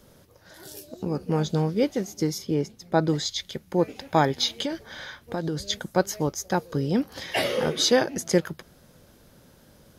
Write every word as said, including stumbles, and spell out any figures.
Вот можно увидеть, здесь есть подушечки под пальчики, подушечка под свод стопы. Вообще стирка